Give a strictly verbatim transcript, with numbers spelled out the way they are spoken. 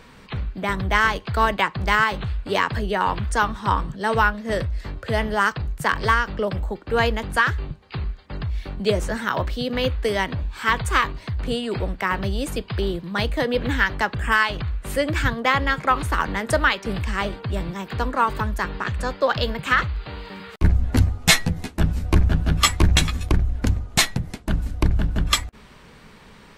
ดังได้ก็ดับได้อย่าพยองจองหองระวังเถอะเพื่อนรักจะลากลงคุกด้วยนะจ๊ะเดี๋ยวจะหาว่าพี่ไม่เตือนแฮชแท็กพี่อยู่วงการมายี่สิบปีไม่เคยมีปัญหากับใครซึ่งทางด้านนักร้องสาวนั้นจะหมายถึงใครยังไงก็ต้องรอฟังจากปากเจ้าตัวเองนะคะ